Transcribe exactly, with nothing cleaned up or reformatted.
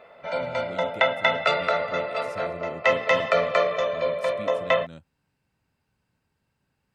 uh, where you get to make your brain exercise a little bit, maybe um, speak to them in a